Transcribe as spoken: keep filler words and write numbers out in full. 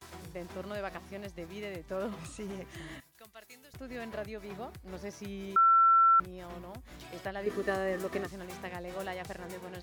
de entorno, de vacaciones, de vida, de todo. Sí, compartiendo estudio en Radio Vigo, no sé si... o no, está la diputada del Bloque Nacionalista Galego, Laia Fernández. Buenos